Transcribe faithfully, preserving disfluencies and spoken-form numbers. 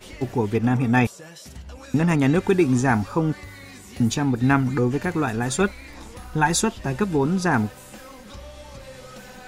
của Việt Nam hiện nay. Ngân hàng Nhà nước quyết định giảm không phần trăm một năm đối với các loại lãi suất. Lãi suất tái cấp vốn giảm